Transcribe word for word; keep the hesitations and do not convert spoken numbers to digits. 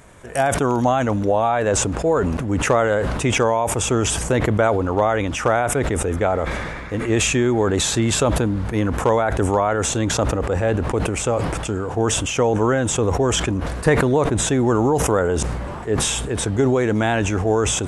I have to remind them why that's important. We try to teach our officers to think about when they're riding in traffic, if they've got a, an issue or they see something, being a proactive rider, seeing something up ahead, to put their, put their horse and shoulder in so the horse can take a look and see where the real threat is. It's, it's a good way to manage your horse.